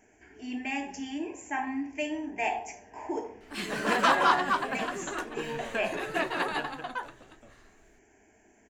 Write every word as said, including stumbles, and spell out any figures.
Imagine something that could be the next new fad.